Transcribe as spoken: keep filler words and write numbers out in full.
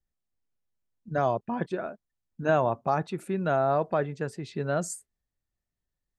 Não, a parte, a- não, a parte final pra gente assistir nas,